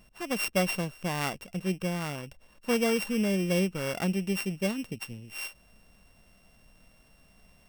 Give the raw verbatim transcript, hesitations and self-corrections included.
have a special thought and regard for those who may labor under disadvantages.